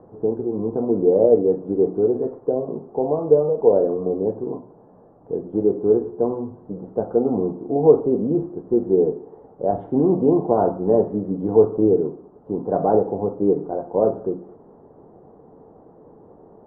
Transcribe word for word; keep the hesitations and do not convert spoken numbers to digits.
Sempre muita mulher e as diretoras é que estão comandando agora. É um momento que as diretoras estão se destacando muito. O roteirista, você vê, acho que ninguém quase, né, vive de roteiro, assim, trabalha com roteiro, cara cósmica.